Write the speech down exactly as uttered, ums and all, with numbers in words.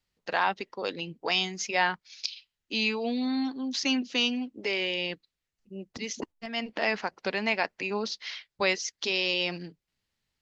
tráfico, delincuencia y un, un sinfín de, mm, tristemente, de factores negativos, pues que